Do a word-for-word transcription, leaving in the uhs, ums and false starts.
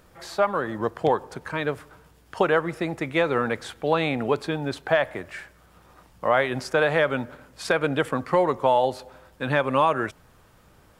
Summary report to kind of put everything together and explain what's in this package. All right, instead of having seven different protocols and having auditors